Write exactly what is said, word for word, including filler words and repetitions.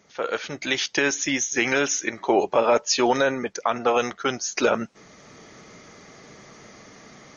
Veröffentlichte sie Singles in Kooperationen mit anderen Künstlern.